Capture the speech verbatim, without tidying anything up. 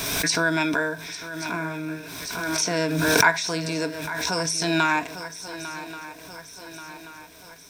to remember um, to actually do the post and not